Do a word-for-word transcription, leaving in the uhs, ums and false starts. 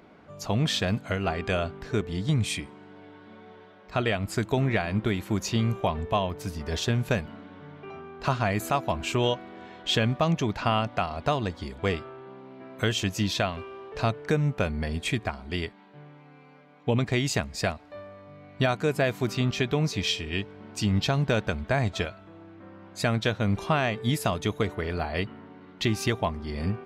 从神而来的特别应许。他两次公然对父亲谎报自己的身份，他还撒谎说神帮助他打到了野味，而实际上他根本没去打猎。我们可以想象，雅各在父亲吃东西时紧张地等待着，想着很快以扫就会回来，这些谎言